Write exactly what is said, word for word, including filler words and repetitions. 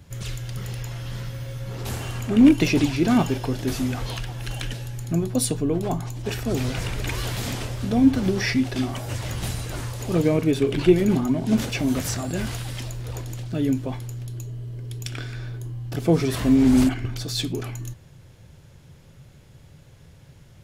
Ma niente, ci rigirava per cortesia. Non vi posso followare, per favore. Don't do shit now. Ora abbiamo preso il game in mano, non facciamo cazzate, eh. Dai un po'. Tra poco ci rispondono i minion, sono sicuro.